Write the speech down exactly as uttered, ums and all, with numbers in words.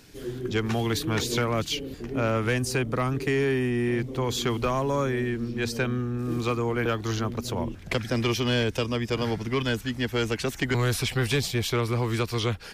gdje mogli smo strelać vence branke i to się udało i jestem zadowolony, jak drużyna pracowała. Kapitan drużyny Tarnowi Tarnowo Podgórne Zbigniew Zakrzewski. No, jesteśmy wdzięczni jeszcze raz Lechowi za to, że